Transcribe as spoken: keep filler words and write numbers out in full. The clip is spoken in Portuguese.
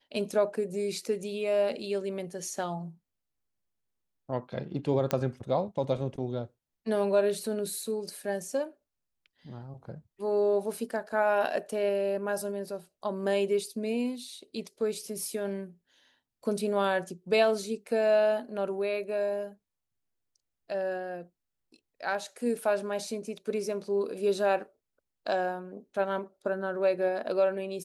em troca de estadia e alimentação. Ok. E tu agora estás em Portugal ou estás no outro lugar? Não, agora estou no sul de França. Ah, ok. Vou, vou ficar cá até mais ou menos ao, ao meio deste mês e depois tenciono continuar tipo Bélgica, Noruega. ah, acho que faz mais sentido, por exemplo, viajar ahm, para, a Na- para a Noruega agora no início